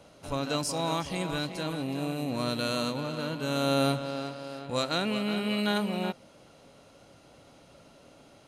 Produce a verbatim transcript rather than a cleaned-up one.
اتخذ صاحبة ولا ولدا وأنه